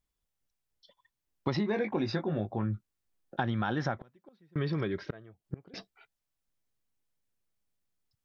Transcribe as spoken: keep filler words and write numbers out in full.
Pues sí, ver el Coliseo como con animales acuáticos sí se me hizo medio extraño, ¿no crees?